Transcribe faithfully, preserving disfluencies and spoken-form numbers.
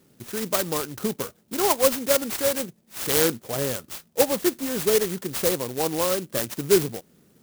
Retrieved by Martin Cooper. You know what wasn't demonstrated? Shared plans. Over fifty years later, you can save on one line thanks to Visible.